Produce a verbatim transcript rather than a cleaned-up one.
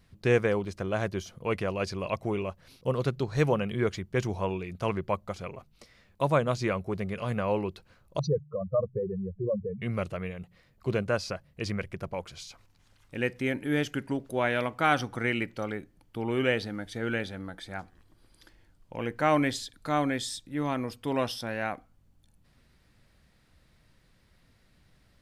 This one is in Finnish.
T V-uutisten lähetys oikeanlaisilla akuilla on otettu hevonen yöksi pesuhalliin talvipakkasella. Avainasia on kuitenkin aina ollut asiakkaan tarpeiden ja tilanteen ymmärtäminen, kuten tässä esimerkkitapauksessa. Elettiin yhdeksänkymmentälukua, jolloin kaasugrillit oli tullut yleisemmäksi ja yleisemmäksi. Ja oli kaunis, kaunis juhannus tulossa ja